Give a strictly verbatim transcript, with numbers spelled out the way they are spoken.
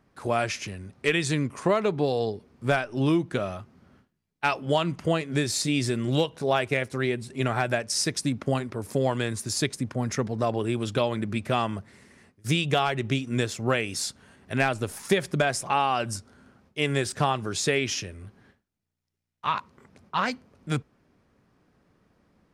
question. It is incredible that Luka, at one point this season, looked like after he had, you know, had that sixty-point performance, the sixty-point triple-double, he was going to become the guy to beat in this race, and has the fifth best odds in this conversation. I, I, the